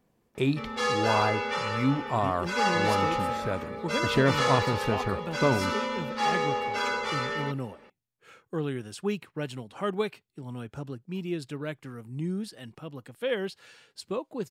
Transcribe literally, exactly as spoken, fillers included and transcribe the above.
eight Y U R one two seven. The sheriff's office says her phone. The state of agriculture in Illinois. Earlier this week, Reginald Hardwick, Illinois Public Media's Director of News and Public Affairs, spoke with